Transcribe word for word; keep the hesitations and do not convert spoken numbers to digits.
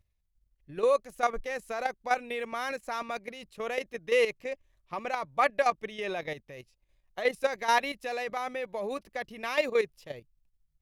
लोकसभकेँ सड़क पर निर्माण सामग्री छोड़ैत देखि हमरा बड्ड अप्रिय लगैत अछि। एहिसँ गाड़ी चलयबामे बहुत कठिनाइ होइत छैक।